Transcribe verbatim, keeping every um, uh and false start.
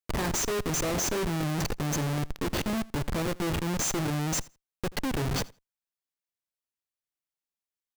Castle is also used as a location for television series The Tudors.